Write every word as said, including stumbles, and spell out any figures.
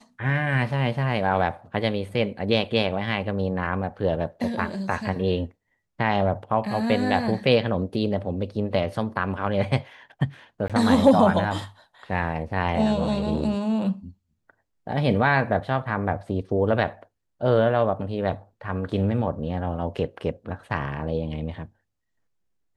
อ่าใช่ใช่เราแบบเขาจะมีเส้นแยกแยกไว้ให้ก็มีน้ำแบบเผื่อแบบจะตักเออเออเออค่ะตักกันเองใช่แบบเขาอ่เขาเป็นแบบบุฟา เฟ่ต์ขนมจีนแต่ผมไปกินแต่ส้มตำเขาเนี่ยแต่ส โอ้มัยก่อนนะครับโหใช่ใช่อืมอืมอร่อยดี อืมแล้วเห็นว่าแบบชอบทำแบบซีฟู้ดแล้วแบบเออแล้วเราแบบบางทีแบบทำกินไม่หมดเนี้ยเราเราเก็บเก็บรักษาอะไรยังไงไหมครับ